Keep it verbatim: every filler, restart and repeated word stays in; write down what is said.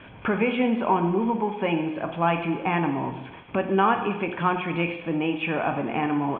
Provisions on movable things apply to animals, but not if it contradicts the nature of an animal